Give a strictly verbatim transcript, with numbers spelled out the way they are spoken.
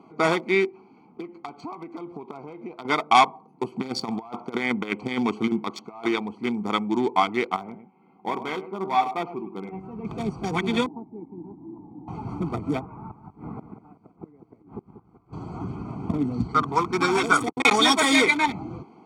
होता है कि एक अच्छा विकल्प होता है कि अगर आप उसमें संवाद करें, बैठें, मुस्लिम पक्षकार या मुस्लिम धर्मगुरु आगे आए और बैठकर वार्ता शुरू करें। सर बोल के जाइए सर, होना चाहिए।